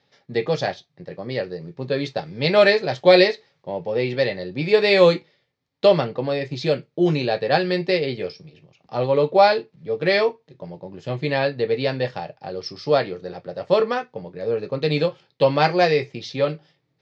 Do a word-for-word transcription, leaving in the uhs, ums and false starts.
de cosas, entre comillas, desde mi punto de vista, menores, las cuales, como podéis ver en el vídeo de hoy, toman como decisión unilateralmente ellos mismos. Algo lo cual yo creo que como conclusión final deberían dejar a los usuarios de la plataforma, como creadores de contenido, tomar la decisión